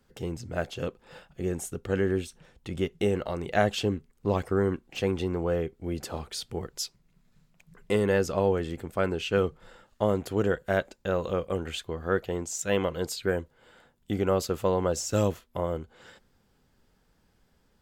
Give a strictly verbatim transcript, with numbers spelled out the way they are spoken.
Hurricanes matchup against the Predators to get in on the action. Locker Room, changing the way we talk sports. And as always, you can find the show on Twitter at L O underscore Hurricanes. Same on Instagram. You can also follow myself on